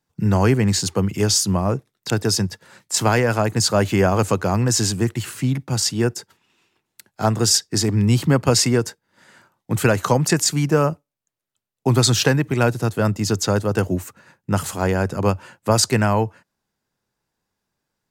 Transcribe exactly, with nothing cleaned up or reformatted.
neu, wenigstens beim ersten Mal. Seither sind zwei ereignisreiche Jahre vergangen. Es ist wirklich viel passiert. Anderes ist eben nicht mehr passiert. Und vielleicht kommt es jetzt wieder. Und was uns ständig begleitet hat während dieser Zeit, war der Ruf nach Freiheit. Aber was genau?